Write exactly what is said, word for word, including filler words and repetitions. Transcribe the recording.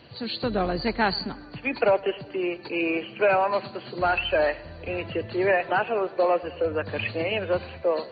Što dolaze kasno. Svi protesti i sve ono što su naše inicijative, nažalost, dolaze sa zakašnjenjem, zato što